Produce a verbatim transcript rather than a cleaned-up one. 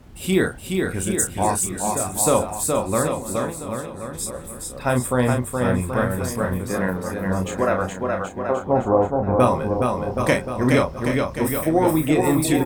here, here, because it's awesome, awesome. So, so, learning, learning, learning, learning, time frame, time frame, breakfast, dinner, lunch, whatever, whatever, whatever, development, development. Okay, here we go, here we go. Before we get into